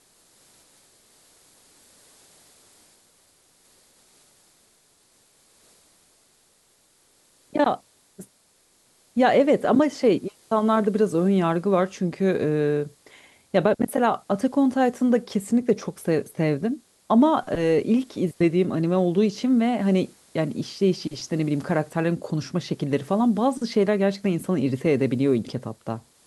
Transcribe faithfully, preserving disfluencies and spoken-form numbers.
Ya ya evet ama şey insanlarda biraz ön yargı var çünkü e, ya ben mesela Attack on Titan'da kesinlikle çok se- sevdim ama e, ilk izlediğim anime olduğu için ve hani yani işleyişi işte ne bileyim karakterlerin konuşma şekilleri falan bazı şeyler gerçekten insanı irite edebiliyor ilk etapta.